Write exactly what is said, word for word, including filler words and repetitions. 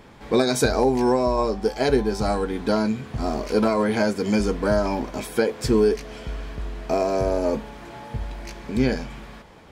But like I said, overall, the edit is already done. Uh, it already has the Meza Brown effect to it. Uh, yeah.